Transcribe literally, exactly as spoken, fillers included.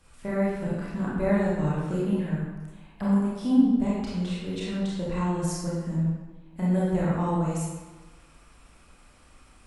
Fairyfoot could not bear the thought of leaving her, and when the king begged him to return to the palace with them and live there always,